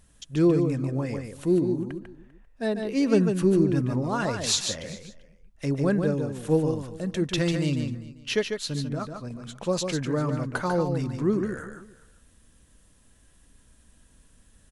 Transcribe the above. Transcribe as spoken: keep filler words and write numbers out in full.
doing in the way of food, and even food in the live state, a window full of entertaining chicks and ducklings clustered around a colony brooder.